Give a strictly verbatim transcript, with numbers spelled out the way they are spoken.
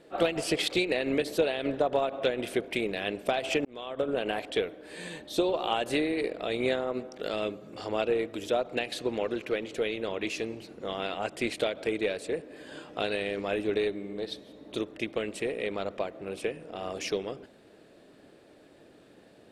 twenty sixteen and Mister Ahmedabad twenty fifteen and fashion model and actor. So आज यहाँ हमारे Gujarat next super model twenty twenty ना audition आज થી start થઈ રહ્યા છે અને મારી જોડે મિસ તૃપ્તિ પણ છે, એ મારા પાર્ટનર છે આ શોમાં.